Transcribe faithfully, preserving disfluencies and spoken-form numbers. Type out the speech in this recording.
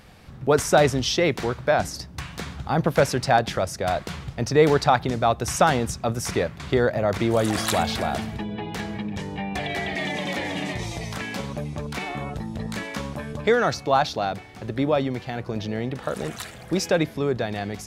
What size and shape work best? I'm Professor Tad Truscott, and today we're talking about the science of the skip here at our B Y U Splash Lab. Here in our Splash Lab at the B Y U Mechanical Engineering Department, we study fluid dynamics